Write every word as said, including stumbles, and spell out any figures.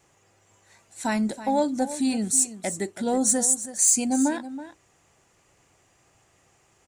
Find all the films at the closest cinema.